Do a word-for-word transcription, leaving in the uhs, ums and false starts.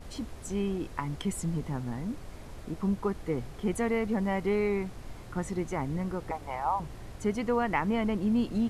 쉽지 않겠습니다만 이 봄꽃들 계절의 변화를 거스르지 않는 것 같네요. 제주도와 남해안은 이미 이